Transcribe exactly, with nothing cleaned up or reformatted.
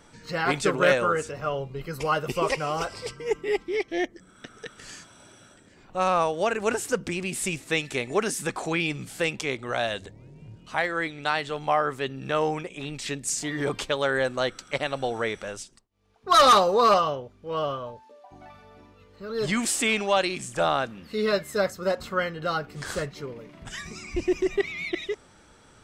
Jack Ancient the Ripper Wales. At the helm, because why the fuck not? Oh, what what is the B B C thinking? What is the Queen thinking, Red? Hiring Nigel Marven, known ancient serial killer and, like, animal rapist. Whoa, whoa, whoa. Had, You've seen what he's done. He had sex with that pteranodon consensually.